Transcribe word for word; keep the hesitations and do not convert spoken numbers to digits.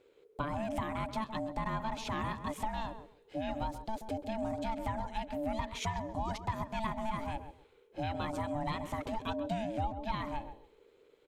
पायी चालण्याच्या अंतरावर शाळा असणं ही वस्तुस्थिती म्हणजे जणू एक विलक्षण गोष्ट हाती लागली आहे. हे माझ्या मुलांसाठी अगदी योग्य आहे.